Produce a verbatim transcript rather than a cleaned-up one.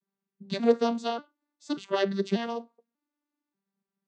Give it a thumbs up, subscribe to the channel.